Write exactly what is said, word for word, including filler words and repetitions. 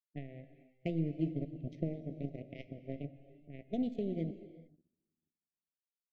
uh, how you would use the different controls and things like that in the router. Uh, let me show you the